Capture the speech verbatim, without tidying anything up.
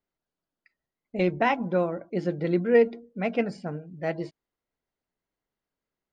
A backdoor is a deliberate mechanism that is